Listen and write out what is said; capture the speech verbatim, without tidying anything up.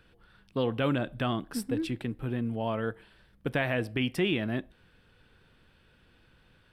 little donut dunks mm-hmm. that you can put in water, but that has B T in it.